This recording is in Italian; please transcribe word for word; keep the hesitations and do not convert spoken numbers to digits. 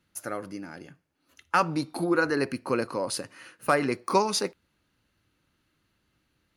straordinaria. Abbi cura delle piccole cose, fai le cose